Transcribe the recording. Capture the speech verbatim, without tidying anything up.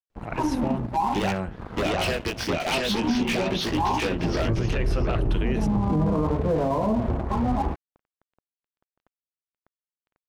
Eisfahren? Ja, ja, Champions League, Champions League, Champions League, Champions League. Muss ich extra nach Dresden?